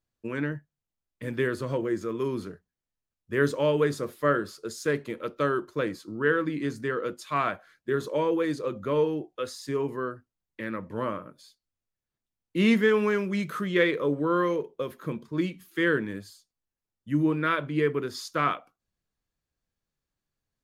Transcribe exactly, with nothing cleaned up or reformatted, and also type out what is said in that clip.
winner and there's always a loser. There's always a first, a second, a third place. Rarely is there a tie. There's always a gold, a silver, and a bronze. Even when we create a world of complete fairness, you will not be able to stop